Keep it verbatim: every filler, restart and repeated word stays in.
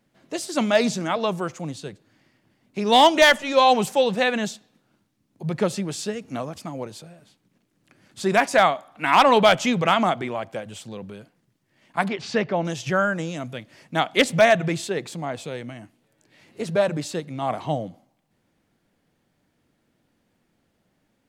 This is amazing. I love verse twenty-six. He longed after you all and was full of heaviness because he was sick. No, that's not what it says. See, that's how, now I don't know about you, but I might be like that just a little bit. I get sick on this journey and I'm thinking, now it's bad to be sick. Somebody say amen. It's bad to be sick and not at home.